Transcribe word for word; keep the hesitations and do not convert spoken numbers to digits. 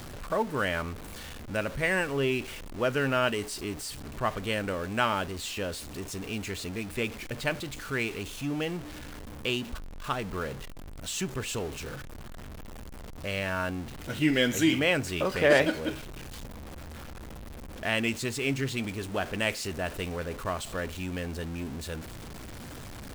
program that apparently, whether or not it's it's propaganda or not, it's just, it's an interesting thing. They attempted to create a human-ape hybrid, a super soldier, and a humanzee, a humanzee, okay. basically. And it's just interesting because Weapon X did that thing where they crossbred humans and mutants and